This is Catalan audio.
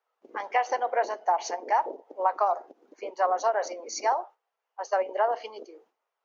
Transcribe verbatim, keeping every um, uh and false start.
En cas de no presentar-se'n cap, l'acord, fins aleshores inicial, esdevindrà definitiu.